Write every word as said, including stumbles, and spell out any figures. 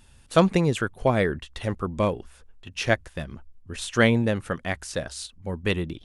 Something is required to temper both, to check them, restrain them from excess, morbidity.